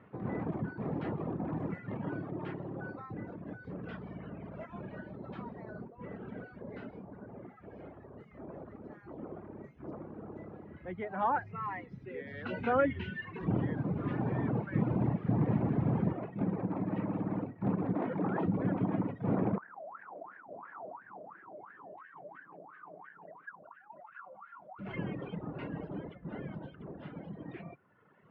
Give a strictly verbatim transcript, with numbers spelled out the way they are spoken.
They getting hot? Yeah. Son?